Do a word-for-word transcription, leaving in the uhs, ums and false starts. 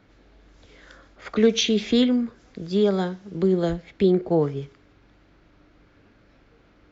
включи фильм дело было в пенькове